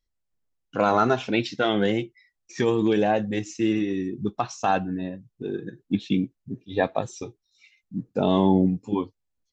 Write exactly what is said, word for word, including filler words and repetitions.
para lá na frente também se orgulhar desse do passado, né? Do- Enfim, do que já passou. Então, pô.